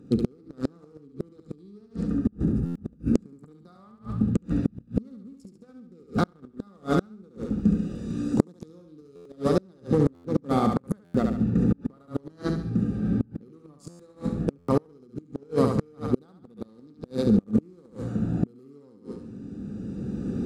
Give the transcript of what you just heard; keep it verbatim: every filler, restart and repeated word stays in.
Entonces, la Gloria Ferida se enfrentaban y el visitante arrancaba ganando con este gol de Alvarenga después de una compra perfecta para poner el uno a cero en favor del equipo de Eva Febas, gran protagonista de este partido.